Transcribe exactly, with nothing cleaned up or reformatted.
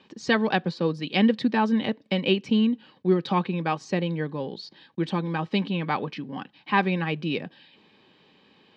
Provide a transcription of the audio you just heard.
several episodes, the end of two thousand eighteen, we were talking about setting your goals. We were talking about thinking about what you want, having an idea.